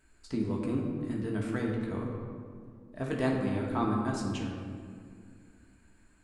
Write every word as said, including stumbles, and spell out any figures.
steady-looking and in a frayed coat, evidently a common messenger.